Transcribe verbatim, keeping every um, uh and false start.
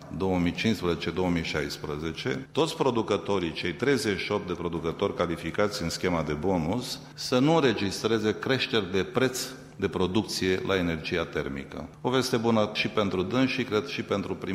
două mii cincisprezece două mii șaisprezece, toți producătorii, cei treizeci și opt de producători calificați în schema de bonus, să nu înregistreze creșteri de preț de producție la energia termică. O veste bună și pentru dânsi și cred și pentru prim